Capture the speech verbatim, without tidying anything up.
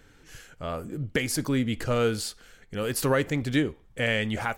Uh, basically because, you know, it's the right thing to do, and you have